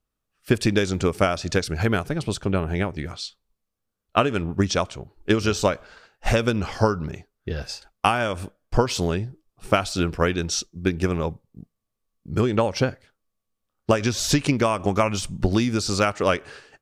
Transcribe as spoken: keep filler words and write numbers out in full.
fifteen days into a fast, he texted me, hey, man, I think I'm supposed to come down and hang out with you guys. I didn't even reach out to him. It was just like heaven heard me. Yes. I have personally fasted and prayed and been given a million dollar check. Like just seeking God, going, God, I just believe this is after. Like,